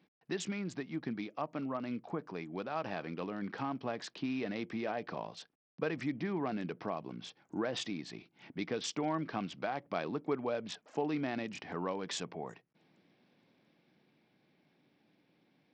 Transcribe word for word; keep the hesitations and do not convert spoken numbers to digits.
This means that you can be up and running quickly without having to learn complex key and A P I calls. But if you do run into problems, rest easy, because Storm comes backed by LiquidWeb's fully managed heroic support.